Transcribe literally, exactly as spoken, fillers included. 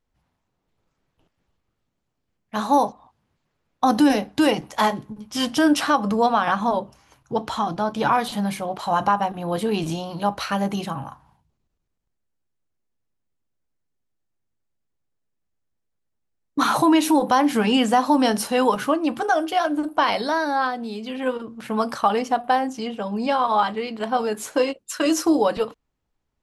然后哦，对对，哎，这真差不多嘛。然后我跑到第二圈的时候，跑完八百米，我就已经要趴在地上了。哇，后面是我班主任一直在后面催我说：“你不能这样子摆烂啊，你就是什么考虑一下班级荣耀啊。”就一直在后面催催促我就。